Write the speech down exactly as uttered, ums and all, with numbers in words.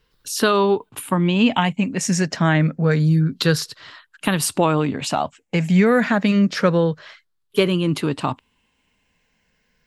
So for me, I think this is a time where you just kind of spoil yourself. If you're having trouble getting into a topic,